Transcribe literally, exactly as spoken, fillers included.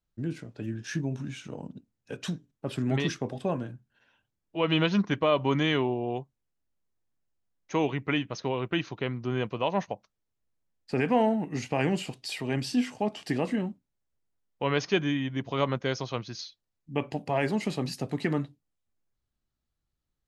Mieux, tu vois. T'as YouTube en plus, genre, y a tout, absolument tout, je sais Mais, pas pour toi, mais. ouais, mais imagine t'es pas abonné au, tu vois, au replay, parce qu'au replay, il faut quand même donner un peu d'argent, je crois. Ça dépend, hein. Je- par exemple, sur, sur M six, je crois, tout est gratuit, hein. Ouais, mais est-ce qu'il y a des, des programmes intéressants sur M six? Bah, pour- par exemple, tu vois, sur M six, t'as Pokémon.